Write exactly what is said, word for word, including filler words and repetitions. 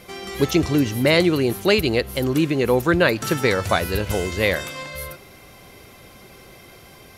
which includes manually inflating it and leaving it overnight to verify that it holds air.